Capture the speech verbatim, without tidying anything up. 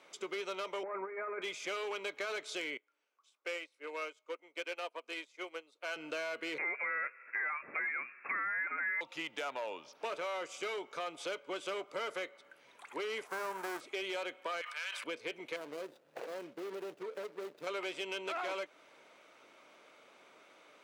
To be the number one reality show in the galaxy. Space viewers couldn't get enough of these humans and their behavior. Key demos. But our show concept was so perfect. We filmed these idiotic bipeds with hidden cameras and beam it into every television in the galaxy.